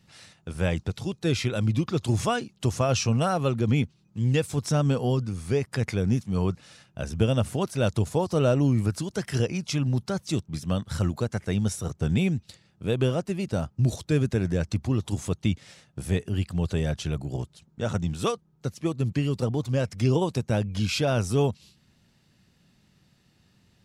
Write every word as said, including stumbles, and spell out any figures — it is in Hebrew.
וההתפתחות של עמידות לתרופה היא תופעה שונה, אבל גם היא נפוצה מאוד וקטלנית מאוד. ההסבר הנפוץ לתופעות הללו הוא היווצרות אקראית של מוטציות בזמן חלוקת התאים הסרטניים, וברירה טבעית מוכתבת על ידי הטיפול התרופתי ורקמות היד של הגורות. יחד עם זאת, תצפיות אמפיריות רבות מאתגרות את הגישה הזו.